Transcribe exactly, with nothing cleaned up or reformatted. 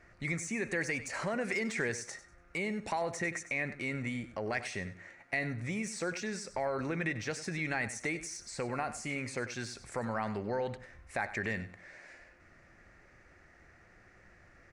you can see that there's a ton of interest in politics and in the election. And these searches are limited just to the United States, so we're not seeing searches from around the world factored in.